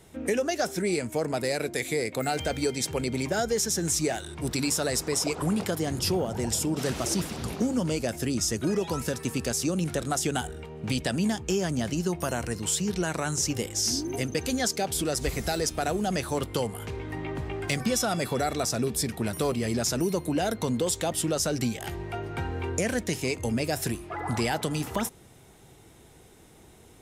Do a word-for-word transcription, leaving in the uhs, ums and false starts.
El omega tres en forma de R T G con alta biodisponibilidad es esencial. Utiliza la especie única de anchoa del sur del Pacífico. Un omega tres seguro con certificación internacional. Vitamina E añadido para reducir la rancidez. En pequeñas cápsulas vegetales para una mejor toma. Empieza a mejorar la salud circulatoria y la salud ocular con dos cápsulas al día. R T G omega tres de Atomy Fast.